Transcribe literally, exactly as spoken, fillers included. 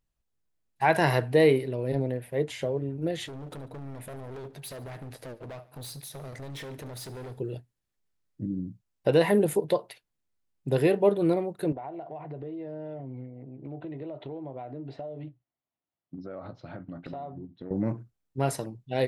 ساعتها هتضايق لو هي ما نفعتش، اقول ماشي ممكن اكون فعلا غلطت بسبب واحد اتنين تلاته اربعه خمسه سته سبعه، هتلاقيني شايلت نفس الليله كلها. مم. فده حمل فوق طاقتي. ده غير برضو ان انا ممكن بعلق واحده بيا، م- ممكن يجي لها تروما بعدين بسببي. زي واحد صاحبنا كده بسبب عنده تروما. مثلا.